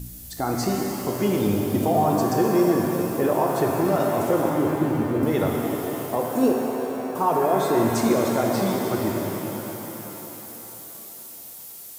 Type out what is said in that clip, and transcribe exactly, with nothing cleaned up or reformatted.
Garanti på bilen i forhold til drivlinjen eller op til et hundrede og femogfirs tusind kilometer. Og ud har du også en ti års garanti på dit